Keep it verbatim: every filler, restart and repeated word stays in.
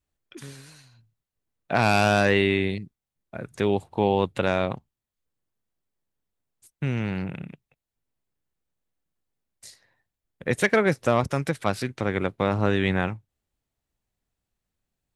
Ay, a ver, te busco otra. Hmm, Esta creo que está bastante fácil para que la puedas adivinar.